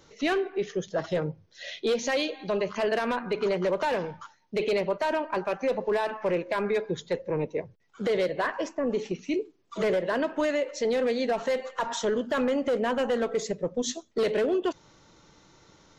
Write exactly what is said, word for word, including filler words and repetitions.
y frustración. Y es ahí donde está el drama de quienes le votaron, de quienes votaron al Partido Popular por el cambio que usted prometió. ¿De verdad es tan difícil? ¿De verdad no puede, señor Bellido, hacer absolutamente nada de lo que se propuso? Le pregunto